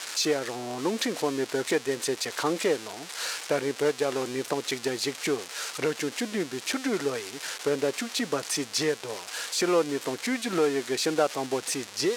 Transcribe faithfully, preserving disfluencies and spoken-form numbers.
Chiarong, Longting Kwame Pepke Dense Kanke Long, Dari Perjalo Nitong Chikja Jikchu, Rochu Chudimbi Chudu Loi, Penda Chuchi Batsi Jedo, Silo Nitong Chuji Loi, Geshinda Tambo Tsi Je,